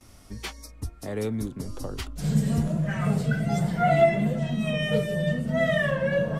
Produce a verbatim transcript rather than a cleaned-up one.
at an amusement park.